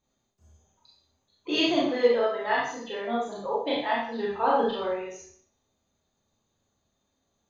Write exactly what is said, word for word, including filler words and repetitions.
These include open access journals and open access repositories.